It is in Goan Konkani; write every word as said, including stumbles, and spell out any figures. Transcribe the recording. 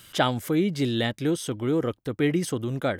चांफई जिल्ल्यांतल्यो सगळ्यो रक्तपेढी सोदून काड.